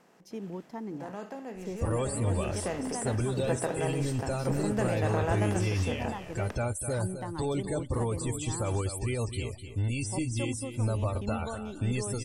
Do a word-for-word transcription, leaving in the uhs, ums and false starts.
Просим вас соблюдать элементарные правила поведения. Кататься только против часовой стрелки. Не сидеть на бортах. Не